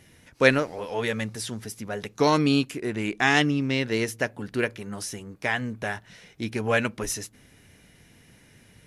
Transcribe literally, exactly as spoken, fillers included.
Bueno, obviamente es un festival de cómic, de anime, de esta cultura que nos encanta y que bueno, pues es